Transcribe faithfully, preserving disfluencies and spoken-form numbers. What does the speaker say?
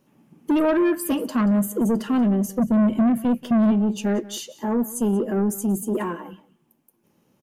The Order of Saint Thomas is autonomous within the Interfaith Community Church L C O C C I.